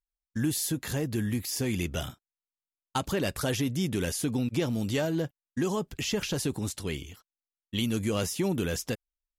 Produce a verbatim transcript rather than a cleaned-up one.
Le secret de Luxeuil-les-Bains. Après la tragédie de la Seconde Guerre mondiale, l'Europe cherche à se construire. L'inauguration de la statue